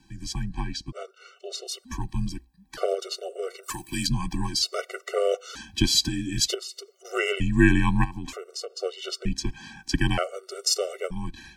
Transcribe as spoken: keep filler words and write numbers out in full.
be the same pace, but all sorts of problems. The car just not working properly. He's not had the right spec of car. Just it's just really, really unravelled. And sometimes you just need to to get out and, and start again.